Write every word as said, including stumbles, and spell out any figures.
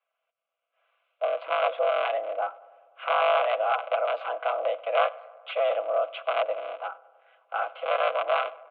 오늘 정말 좋은 날입니다. 하나님의 은혜가 여러분 삶 가운데 있기를 주의 이름으로 축원해드립니다. 아, 티비를 보면